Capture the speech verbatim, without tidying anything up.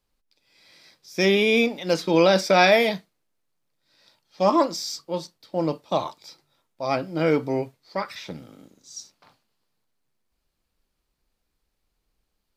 Seen in a school essay, France was torn apart by noble fractions.